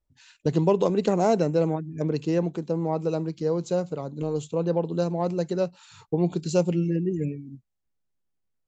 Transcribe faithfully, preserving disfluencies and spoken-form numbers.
لكن برضو امريكا احنا عادي عندنا معادله امريكيه، ممكن تعمل المعادله الامريكيه وتسافر. عندنا استراليا برضو لها معادله كده وممكن تسافر ليها يعني.